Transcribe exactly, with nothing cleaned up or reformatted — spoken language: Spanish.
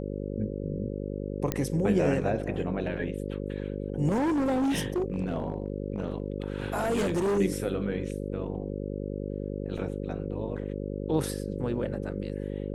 Porque es muy... Pues la verdad es que yo no me la he visto. ¿No? ¿No la he visto? No, no. Ay, Andrés. Solo me he visto El Resplandor. Uf, es muy buena también.